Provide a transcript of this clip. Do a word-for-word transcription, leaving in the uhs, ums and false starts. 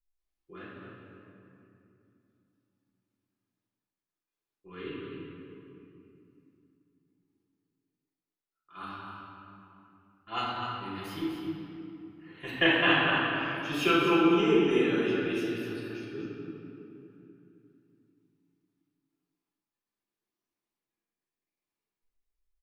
Ouais, ouais. Oui. Ah. Ah, ah, mais merci. Je suis un peu rouillé, mais heu, je vais essayer de faire ce que je peux.